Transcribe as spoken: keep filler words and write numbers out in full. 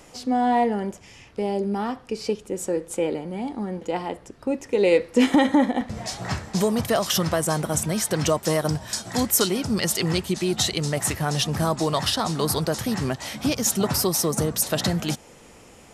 Und der mag Geschichte so erzählen, ne? Und er hat gut gelebt. Womit wir auch schon bei Sandras nächstem Job wären. Gut zu leben ist im Nikki Beach im mexikanischen Cabo noch schamlos untertrieben. Hier ist Luxus so selbstverständlich